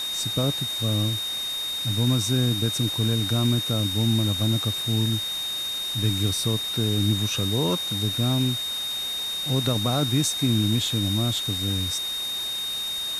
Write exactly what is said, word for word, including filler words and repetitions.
סיפרתי כבר, האלבום הזה בעצם כולל גם את האלבום הלבן הכפול בגרסות מבושלות, וגם עוד ארבעה דיסקים למי שממש כזה